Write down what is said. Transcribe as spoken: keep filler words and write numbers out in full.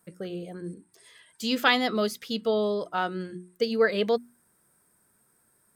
quickly. And do you find that most people um, that you were able